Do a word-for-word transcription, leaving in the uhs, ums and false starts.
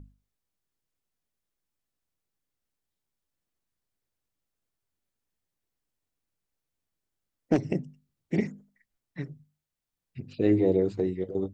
सही कह रहे हो, सही कह रहे हो।